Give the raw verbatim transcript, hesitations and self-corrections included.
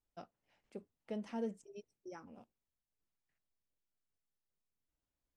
的，就跟他的基因一样了。